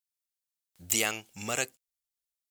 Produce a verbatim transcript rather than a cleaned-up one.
Dhiang' mara